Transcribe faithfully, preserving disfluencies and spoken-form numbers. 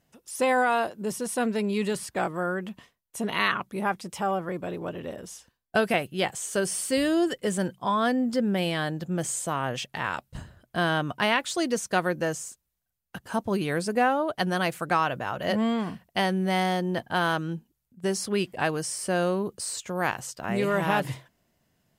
Sarah, this is something you discovered. It's an app. You have to tell everybody what it is. Okay, yes. So Soothe is an on-demand massage app. Um, I actually discovered this a couple years ago, and then I forgot about it. Mm. And then um, this week I was so stressed. I you were had... having...